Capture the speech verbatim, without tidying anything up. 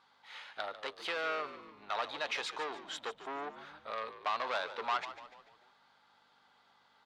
Teď naladí na českou stopu pánové Tomáš